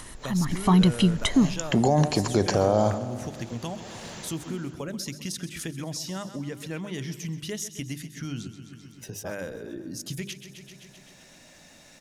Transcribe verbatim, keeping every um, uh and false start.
I might find a few too. Гонки в джи ти эй. Sauf que le problème, c'est qu'est-ce que tu fais de l'ancien où il y a finalement il y a juste une pièce qui est défectueuse. C'est ça. Euh, ce qui fait que